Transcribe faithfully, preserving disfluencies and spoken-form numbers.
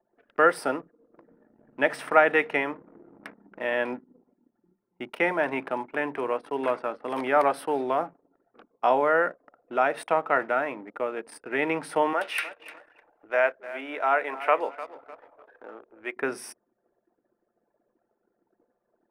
person. Next Friday came, and he came and he complained to Rasulullah sallallahu alaihi wasallam, Ya Rasulullah, our livestock are dying because it's raining so much that we are in trouble. Uh, because